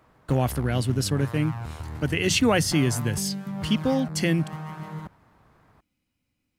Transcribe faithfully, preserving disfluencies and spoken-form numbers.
go off the rails with this sort of thing. But the issue I see is this. People tend